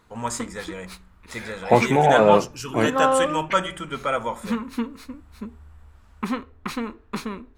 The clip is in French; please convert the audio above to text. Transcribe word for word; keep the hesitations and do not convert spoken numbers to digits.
Pour moi, c'est exagéré. C'est exagéré. Franchement, Et finalement, euh, je, je regrette ouais. absolument pas du tout de ne pas l'avoir fait.